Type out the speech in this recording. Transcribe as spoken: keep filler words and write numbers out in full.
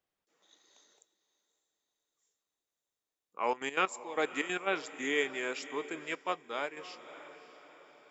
А у меня скоро день рождения, что ты мне подаришь?